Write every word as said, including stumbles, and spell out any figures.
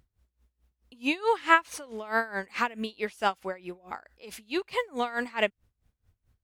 you have to learn how to meet yourself where you are. If you can learn how to